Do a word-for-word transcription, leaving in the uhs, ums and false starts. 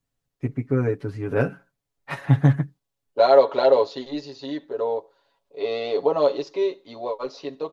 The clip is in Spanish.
típico de tu ciudad. Claro, claro, sí, sí, sí, pero eh, bueno, es que igual siento